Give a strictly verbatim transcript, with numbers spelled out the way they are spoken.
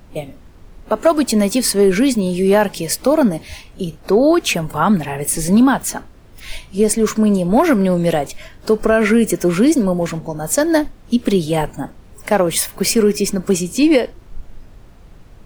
Попробуйте найти в своей жизни ее яркие стороны и то, чем вам нравится заниматься. Если уж мы не можем не умирать, то прожить эту жизнь мы можем полноценно и приятно. Короче, сфокусируйтесь на позитиве.